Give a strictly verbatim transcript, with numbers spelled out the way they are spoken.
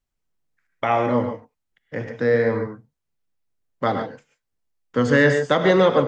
Ah, bro. Este, vale. Entonces, ¿estás viendo la pantalla?